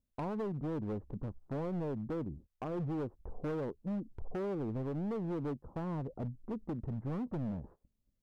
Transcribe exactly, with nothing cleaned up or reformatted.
All they did was to perform their dirty, arduous toil, eat poorly. They were miserably clad, addicted to drunkenness.